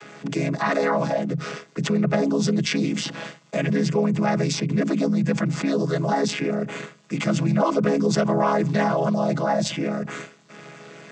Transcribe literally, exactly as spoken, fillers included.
game at Arrowhead between the Bengals and the Chiefs, and it is going to have a significantly different feel than last year because we know the Bengals have arrived now, unlike last year.